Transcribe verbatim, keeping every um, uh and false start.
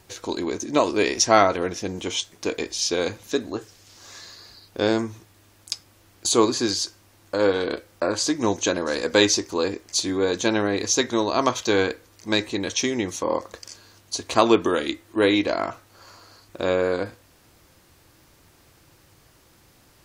difficulty with. It's not that it's hard or anything, just that it's uh, fiddly. Um, so this is uh, a signal generator, basically, to uh, generate a signal. I'm after making a tuning fork to calibrate radar. Uh,